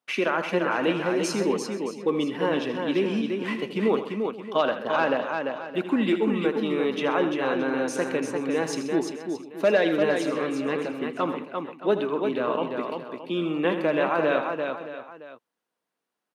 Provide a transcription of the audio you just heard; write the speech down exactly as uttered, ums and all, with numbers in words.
شرعة عليها يسيرون ومنهاجا إليه يحتكمون. قال تعالى: لكل أمة جعلنا مناسكا هم ناسكوه فلا ينازعنك في الأمر وادع إلى ربك إنك لعلى